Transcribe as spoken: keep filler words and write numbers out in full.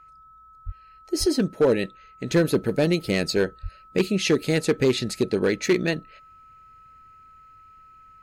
This is important in terms of preventing cancer, making sure cancer patients get the right treatment,